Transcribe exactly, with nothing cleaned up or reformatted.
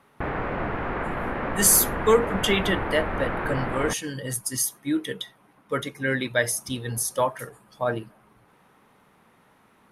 This perpetrated deathbed conversion is disputed, particularly by Stephen's daughter, Holly.